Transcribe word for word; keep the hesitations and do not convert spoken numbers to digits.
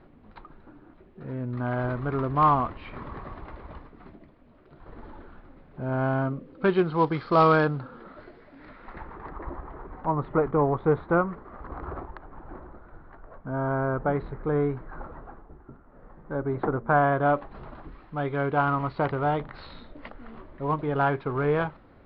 in uh, middle of March. Um, pigeons will be flowing on the split door system. Uh, basically they'll be sort of paired up, may go down on a set of eggs. They won't be allowed to rear.